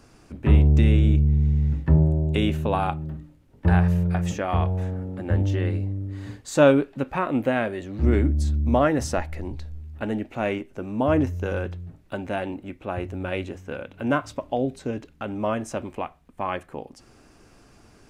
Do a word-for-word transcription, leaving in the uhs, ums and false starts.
B, D, E flat, F, F sharp, and then G. So the pattern there is root, minor second, and then you play the minor third, and then you play the major third. And that's for altered and minor seven flat five chords.